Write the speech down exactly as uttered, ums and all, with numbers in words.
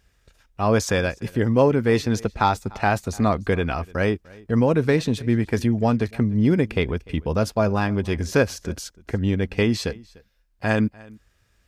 I always say that if your motivation is to pass the test, that's not good enough, right? Your motivation should be because you want to communicate with people. That's why language exists. It's communication. And